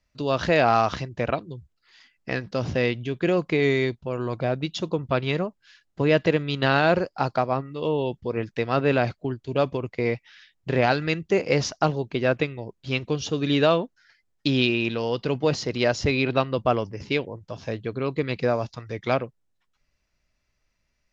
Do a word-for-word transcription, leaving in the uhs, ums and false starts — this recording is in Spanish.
tatuaje a gente random. Entonces, yo creo que por lo que has dicho, compañero, voy a terminar acabando por el tema de la escultura porque realmente es algo que ya tengo bien consolidado y lo otro pues sería seguir dando palos de ciego. Entonces, yo creo que me queda bastante claro.